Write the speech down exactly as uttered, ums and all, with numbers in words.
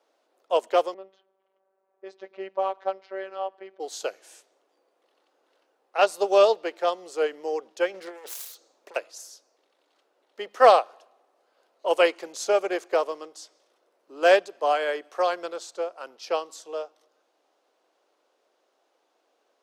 of government is to keep our country and our people safe. As the world becomes a more dangerous place, be proud of a Conservative government led by a Prime Minister and Chancellor